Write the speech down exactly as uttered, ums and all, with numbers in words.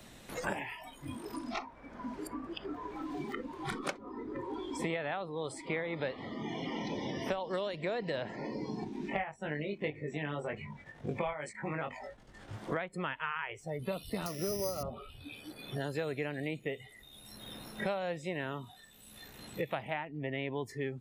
So yeah, that was a little scary, but felt really good to pass underneath it because, you know, I was like, the bar is coming up right to my eyes. So I ducked down real low and I was able to get underneath it because, you know, if I hadn't been able to,